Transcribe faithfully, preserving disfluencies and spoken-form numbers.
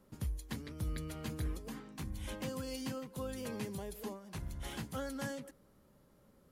Mm. And when you calling me my phone, all night.